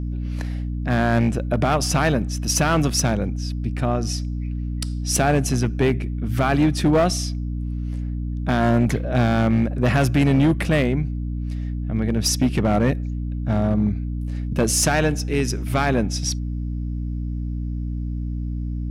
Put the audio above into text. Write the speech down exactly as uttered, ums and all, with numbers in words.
and about silence, the sounds of silence, because silence is a big value to us. And um, there has been a new claim, and we're going to speak about it, um, that silence is violence.